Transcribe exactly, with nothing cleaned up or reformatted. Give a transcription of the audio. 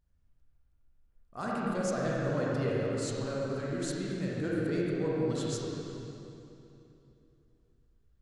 I confess I have no idea how to sort out whether you're speaking in good faith or maliciously.